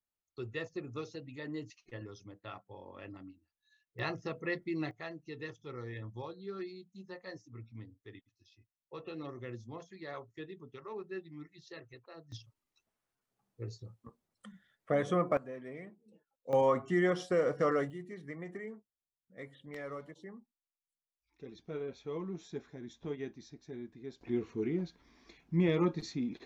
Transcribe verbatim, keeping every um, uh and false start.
Το δεύτερο δόση θα την κάνει έτσι κι αλλιώς μετά από ένα μήνα. Εάν θα πρέπει να κάνει και δεύτερο εμβόλιο ή τι θα κάνει στην προκειμένη περίπτωση. Όταν ο οργανισμός του για οποιοδήποτε λόγο δεν δημιουργήσει αρκετά αντισώματα. Ευχαριστώ. Ευχαριστούμε, Παντελή. Ο κύριος Θεολογίτης, Δημήτρη, έχεις μια ερώτηση. Καλησπέρα σε όλους. Ευχαριστώ για τις εξαιρετικές πληροφορίες. Μια ερώτηση.